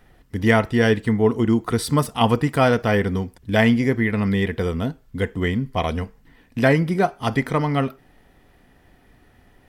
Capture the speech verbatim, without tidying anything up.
വിദ്യാർത്ഥിയായിരിക്കുമ്പോൾ ഒരു ക്രിസ്മസ് അവധിക്കാലത്തായിരുന്നു ലൈംഗിക പീഡനം നേരിട്ടതെന്ന് ഗട്ട്വെയിൻ പറഞ്ഞു. ലൈംഗിക അതിക്രമങ്ങൾ